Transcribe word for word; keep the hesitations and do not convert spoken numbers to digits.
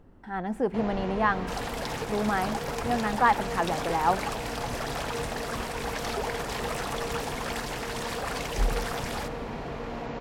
หาหนังสือพิมพ์วันนี้หรือยังรู้ไหมเรื่องนั้นกลายเป็นข่าวใหญ่ไปแล้ว